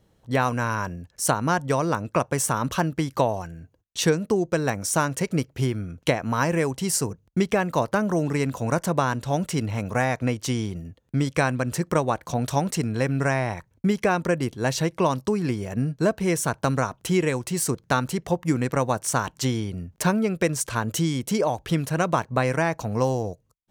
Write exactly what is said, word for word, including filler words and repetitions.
ยาวนานสามารถย้อนหลังกลับไป สามพัน ปีก่อนเฉิงตูเป็นแหล่งสร้างเทคนิคพิมพ์แกะไม้เร็วที่สุดมีการก่อตั้งโรงเรียนของรัฐบาลท้องถิ่นแห่งแรกในจีนมีการบันทึกประวัติของท้องถิ่นเล่มแรกมีการประดิษฐ์และใช้กลอนตุ้ยเหรียญและเภสัชตำรับที่เร็วที่สุดตามที่พบอยู่ในประวัติศาสตร์จีนทั้งยังเป็นสถานที่ที่ออกพิมพ์ธนบัตรใบแรกของโลก